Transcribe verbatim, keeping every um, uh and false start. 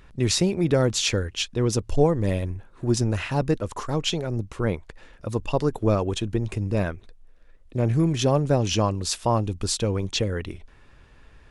Near Saint Medard's Church, there was a poor man who was in the habit of crouching on the brink of a public well which had been condemned, and on whom Jean Valjean was fond of bestowing charity.